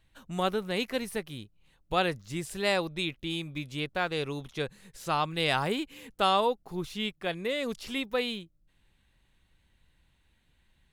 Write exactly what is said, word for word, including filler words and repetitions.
मदद नेईं करी सकी पर जिसलै उ'दी टीम विजेता दे रूप च सामनै आई तां ओह् खुशी कन्नै उच्छली पेई।